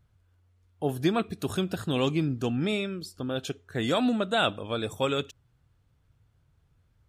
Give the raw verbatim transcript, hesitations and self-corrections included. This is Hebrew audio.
עובדים על פיתוחים טכנולוגיים דומים, זאת אומרת שכיום הוא מדע, אבל יכול להיות